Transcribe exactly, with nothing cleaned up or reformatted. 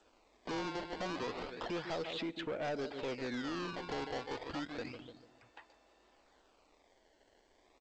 During this Congress, two House seats were added for the new state of the company.